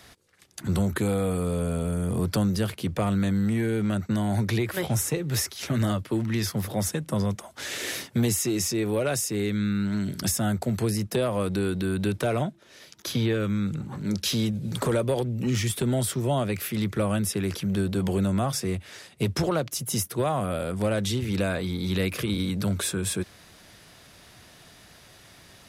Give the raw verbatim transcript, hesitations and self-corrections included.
Donc euh, autant te dire qu'il parle même mieux maintenant anglais que français, oui. parce qu'il en a un peu oublié son français de temps en temps. Mais c'est c'est voilà, c'est c'est un compositeur de de, de talent qui euh, qui collabore justement souvent avec Philippe Lawrence et l'équipe de, de Bruno Mars. Et et pour la petite histoire, euh, voilà, Jive, il a il a écrit donc ce, ce